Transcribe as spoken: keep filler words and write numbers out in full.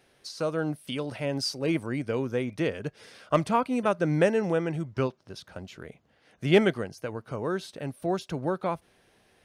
Southern field hand slavery, though they did. I'm talking about the men and women who built this country, the immigrants that were coerced and forced to work off